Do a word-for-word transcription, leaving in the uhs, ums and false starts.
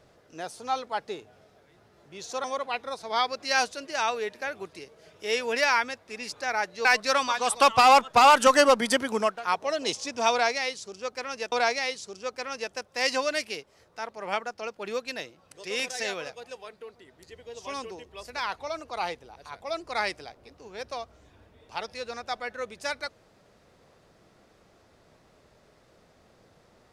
national party विश्वरंगर party सभापति आसुचंती आउ एटकार गोटे यही भाया आम तीसटा राज्य राज्यर गस्त पावर पावर जोगेब बीजेपी को आपण निश्चित भाव में आज्ञा सूर्य किरण जिते आज्ञा सूर्य किरण जिते तेज हो ना कि तार प्रभावटा तले पड़ो कि नहीं ठीक से शुणु से आकलन कराई आकलन कराई किंतु हुए तो भारतीय जनता पार्टी विचारटा